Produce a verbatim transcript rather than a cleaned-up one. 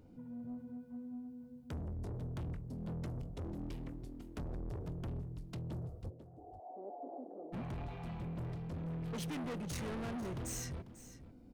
Ich bin Birgit Schürmann mit